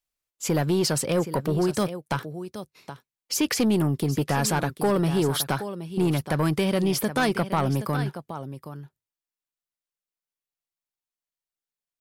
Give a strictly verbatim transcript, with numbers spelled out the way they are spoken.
Sillä viisas eukko puhui totta. Siksi minunkin pitää saada kolme hiusta, niin että voin tehdä niistä taikapalmikon.